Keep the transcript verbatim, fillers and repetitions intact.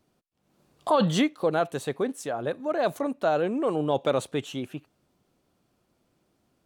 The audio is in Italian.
Oggi, con arte sequenziale, vorrei affrontare non un'opera specifica,